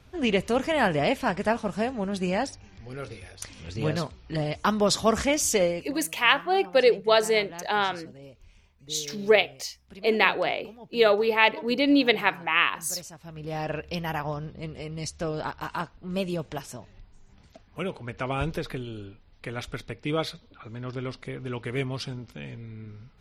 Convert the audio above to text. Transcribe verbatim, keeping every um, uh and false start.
Director general de AEFA. ¿Qué tal, Jorge? Buenos días. Buenos días. Buenos días. Bueno, eh, ambos Jorges... Eh... It was Catholic, but it wasn't um, strict in that way. You know, we had we didn't even have mass. Empresa familiar en Aragón en, en esto a, a medio plazo. Bueno, comentaba antes que, el, que las perspectivas, al menos de los que de lo que vemos en, en